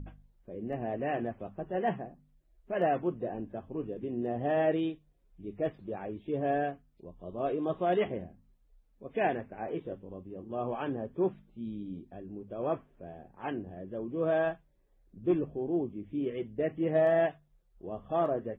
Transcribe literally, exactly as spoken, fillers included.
فإنها لا نفقة لها، فلا بد أن تخرج بالنهار لكسب عيشها وقضاء مصالحها. وكانت عائشة رضي الله عنها تفتي المتوفى عنها زوجها بالخروج في عدتها، وخرجت